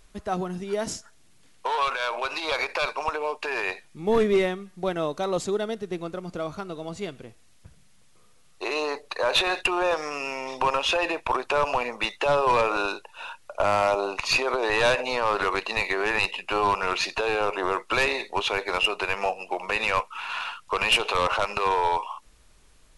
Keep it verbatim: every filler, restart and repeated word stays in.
¿Cómo estás? Buenos días. Hola, buen día, ¿qué tal? ¿Cómo le va a ustedes? Muy bien. Bueno, Carlos, seguramente te encontramos trabajando como siempre. Eh, ayer estuve en Buenos Aires porque estábamos invitados al, al cierre de año de lo que tiene que ver el Instituto Universitario de River Plate. Vos sabés que nosotros tenemos un convenio con ellos trabajando